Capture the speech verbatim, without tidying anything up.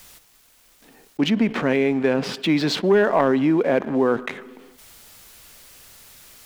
Would you be praying this? Jesus, where are you at work